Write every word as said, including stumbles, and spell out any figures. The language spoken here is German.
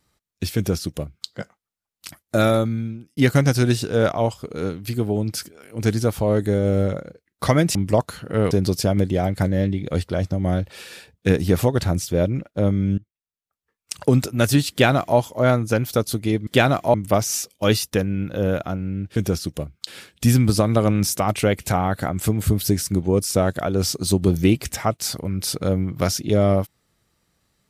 Ich finde das super. Ja. Ähm, ihr könnt natürlich äh, auch, äh, wie gewohnt, unter dieser Folge kommentieren im Blog, äh, den sozialmedialen Kanälen, die euch gleich nochmal äh, hier vorgetanzt werden. Ähm, Und natürlich gerne auch euren Senf dazu geben. Gerne auch, was euch denn äh, an, ich finde das super, diesem besonderen Star Trek Tag am fünfundfünfzigsten Geburtstag alles so bewegt hat und ähm, was ihr